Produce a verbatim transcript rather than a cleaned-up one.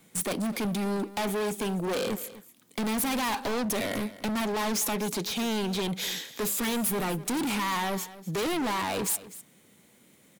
that you can do everything with. And as I got older and my life started to change, and the friends that I did have, their lives